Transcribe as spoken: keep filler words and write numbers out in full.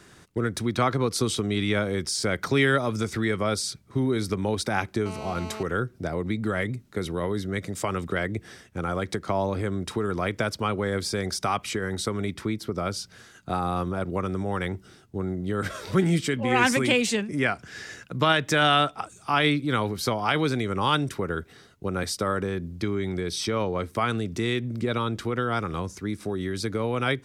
When we talk about social media, it's uh, clear of the three of us who is the most active on Twitter. That would be Greg, because we're always making fun of Greg, and I like to call him Twitter Lite. That's my way of saying stop sharing so many tweets with us um, at one in the morning when you're when you should be or on asleep. Vacation. Yeah, but uh, I, you know, so I wasn't even on Twitter when I started doing this show. I finally did get on Twitter, I don't know, three, four years ago, and I